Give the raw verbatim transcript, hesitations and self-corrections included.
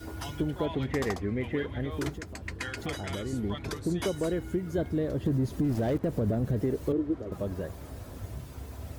तुमकां तुमचे रेज्युमेचेर आनी तुमचे आदारिल्ली तुमकां बरें फिट जातले अशें दिसपी जायत्या पदां खातीर अर्ज धाडपाक जाय.